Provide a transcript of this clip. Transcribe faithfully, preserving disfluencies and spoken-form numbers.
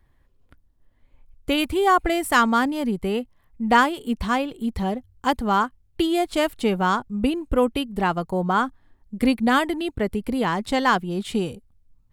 તેથી આપણે સામાન્ય રીતે ડાયઈથાઈલ ઇથર અથવા ટીએચએફ જેવા બિન પ્રોટીક દ્રાવકોમાં ગ્રિગ્નાર્ડની પ્રતિક્રિયા ચલાવીએ છીએ.